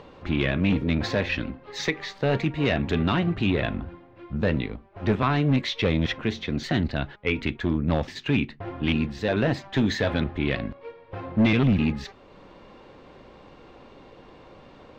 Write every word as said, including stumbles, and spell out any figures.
p m evening session, six thirty p m to nine p m Venue, Divine Exchange Christian Center, eighty-two North Street, Leeds, L S two seven p m near Leeds.